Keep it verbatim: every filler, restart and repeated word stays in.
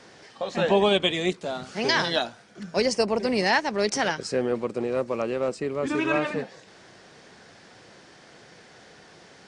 José. Un poco de periodista. Venga. Venga. Oye, es tu oportunidad, aprovechala. Esa es mi oportunidad, pues la lleva, sirva, sirva.